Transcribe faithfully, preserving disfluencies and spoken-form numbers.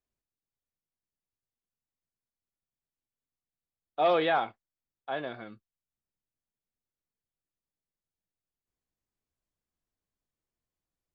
Oh yeah, I know him.